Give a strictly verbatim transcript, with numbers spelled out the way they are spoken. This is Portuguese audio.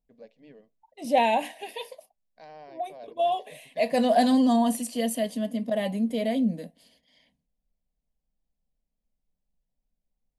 do Black Mirror? Já. Ah, Muito claro, né? bom. É que eu não, eu não, não assisti a sétima temporada inteira ainda.